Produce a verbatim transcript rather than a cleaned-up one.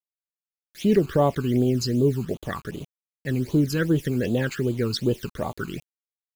Feudal property means immovable property, and includes everything that naturally goes with the property.